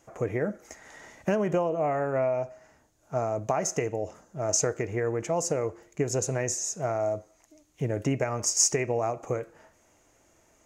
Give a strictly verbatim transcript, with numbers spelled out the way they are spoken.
put here. And then we built our uh, uh, bistable uh, circuit here, which also gives us a nice, uh, you know, debounced stable output